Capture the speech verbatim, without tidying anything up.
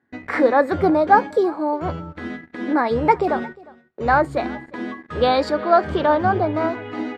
黒ずくめが基本。まあいいんだけど。なんせ、原色は嫌いなんでね。